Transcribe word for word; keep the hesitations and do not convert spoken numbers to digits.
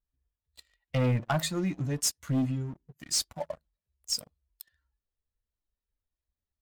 And actually, let's preview this part. So